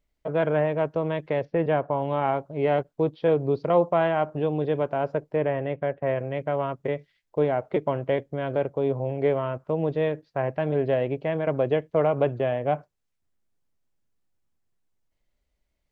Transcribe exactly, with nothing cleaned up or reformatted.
अगर रहेगा तो मैं कैसे जा पाऊंगा, आ- या कुछ दूसरा उपाय आप जो मुझे बता सकते रहने का, ठहरने का वहाँ पे, कोई आपके कांटेक्ट में अगर कोई होंगे वहाँ तो मुझे सहायता मिल जाएगी क्या, मेरा बजट थोड़ा बच जाएगा।